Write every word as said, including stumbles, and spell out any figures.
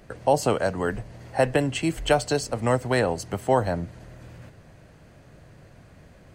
also Edward, had been Chief Justice of North Wales before him.